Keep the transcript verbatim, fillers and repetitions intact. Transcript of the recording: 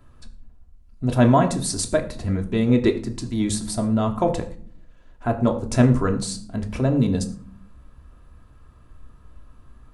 and that I might have suspected him of being addicted to the use of some narcotic, had not the temperance and cleanliness